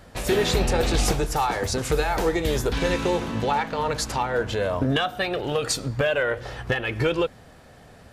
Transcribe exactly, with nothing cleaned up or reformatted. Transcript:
Finishing touches to the tires, and for that we're going to use the Pinnacle Black Onyx Tire Gel. Nothing looks better than a good look